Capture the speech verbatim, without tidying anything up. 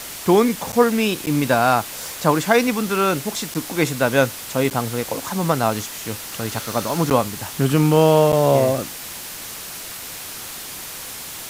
Don't Call Me입니다. 자, 우리 샤이니 분들은 혹시 듣고 계신다면 저희 방송에 꼭 한 번만 나와주십시오. 저희 작가가 너무 좋아합니다. 요즘 뭐 예.